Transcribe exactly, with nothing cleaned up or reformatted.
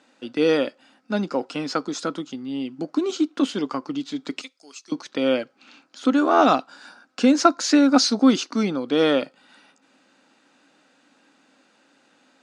で何かを検索した時に僕にヒットする確率って結構低くて、それは検索性がすごい低いので